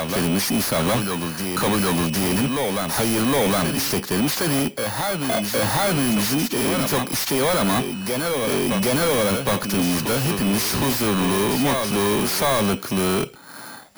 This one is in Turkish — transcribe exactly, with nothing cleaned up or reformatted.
isteklerimiz inşallah kabul olur diyelim. Hayırlı olan isteklerimiz tabii her birimizin, her birimizin çok isteği var ama genel olarak, genel olarak baktığımızda hepimiz huzurlu, mutlu, sağlıklı,